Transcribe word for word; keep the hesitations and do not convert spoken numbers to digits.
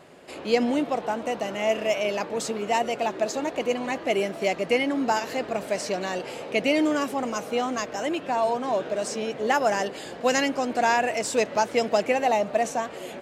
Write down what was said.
Y es muy importante tener eh, la posibilidad de que las personas que tienen una experiencia, que tienen un bagaje profesional, que tienen una formación académica o no, pero sí laboral, puedan encontrar eh, su espacio en cualquiera de las empresas